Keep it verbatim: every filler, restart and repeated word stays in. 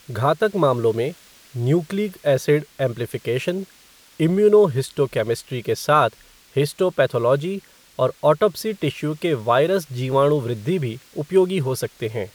घातक मामलों में, न्यूक्लिक एसिड एम्प्लीफ़िकेशन, इम्यूनोहिस्टोकेमिस्ट्री के साथ हिस्टोपैथोलॉजी और ऑटोप्सी टिश्यू के वायरस जीवाणु वृद्धि भी उपयोगी हो सकते हैं।